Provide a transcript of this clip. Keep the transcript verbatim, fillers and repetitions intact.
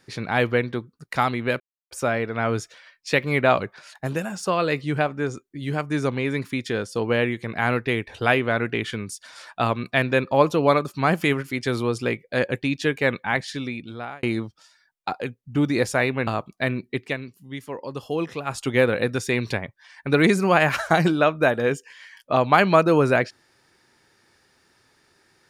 I went to the Kami website and I was checking it out, and then I saw like you have this you have these amazing features, so where you can annotate live annotations, um, and then also one of the, my favorite features was like a, a teacher can actually live uh, do the assignment, uh, and it can be for all the whole class together at the same time. And the reason why I love that is uh, my mother was actually